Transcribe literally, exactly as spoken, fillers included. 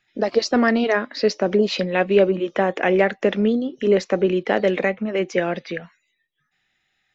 D'aquesta manera s'estableixen la viabilitat a llarg termini i l'estabilitat del Regne de Geòrgia.